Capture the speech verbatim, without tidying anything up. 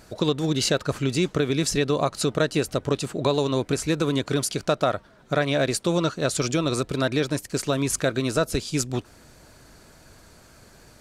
Около двух десятков людей провели в среду акцию протеста против уголовного преследования крымских татар, ранее арестованных и осужденных за принадлежность к исламистской организации «Хизбут».